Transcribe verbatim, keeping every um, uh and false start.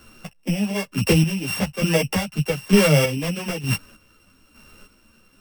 Et il a certainement pas tout à fait euh, l'anomalie.